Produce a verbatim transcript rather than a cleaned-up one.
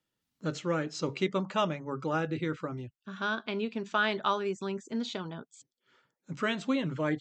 That's right. So keep them coming. We're glad to hear from you. Uh-huh. And you can find all of these links in the show notes. And friends, we invite